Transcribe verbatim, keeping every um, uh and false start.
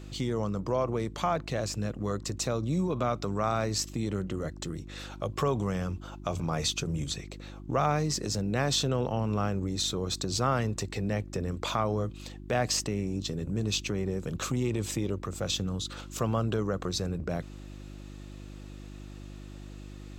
here on the Broadway Podcast Network to tell you about the Rise Theater Directory, a program of Maestro Music. Rise is a national online resource designed to connect and empower backstage and administrative and creative theater professionals from underrepresented backgrounds.